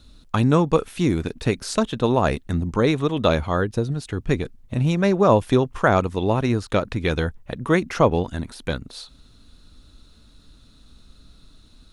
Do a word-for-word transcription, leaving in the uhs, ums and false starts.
I know but few that take such a delight in the brave little diehards as Mister Piggott, and he may well feel proud of the lot he has got together at great trouble and expense.